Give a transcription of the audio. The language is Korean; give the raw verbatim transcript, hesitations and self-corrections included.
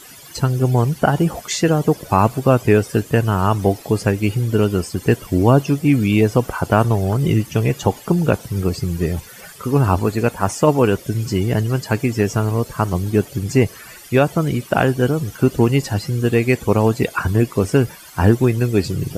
창금은 딸이 혹시라도 과부가 되었을 때나 먹고 살기 힘들어졌을 때 도와주기 위해서 받아놓은 일종의 적금 같은 것인데요. 그걸 아버지가 다 써버렸든지 아니면 자기 재산으로 다 넘겼든지 여하튼 이 딸들은 그 돈이 자신들에게 돌아오지 않을 것을 알고 있는 것입니다.